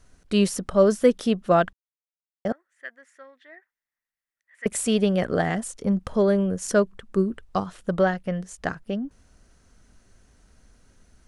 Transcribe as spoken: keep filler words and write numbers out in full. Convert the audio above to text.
Do you suppose they keep vodka? Said the soldier, succeeding at last in pulling the soaked boot off the blackened stocking.